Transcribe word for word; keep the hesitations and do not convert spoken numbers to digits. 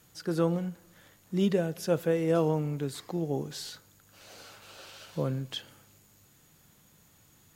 gesungen, Lieder zur Verehrung des Gurus. Und